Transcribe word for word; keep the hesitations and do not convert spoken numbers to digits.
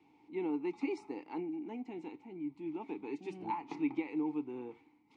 you know, they taste it, and nine times out of ten you do love it, but it's just mm. actually getting over the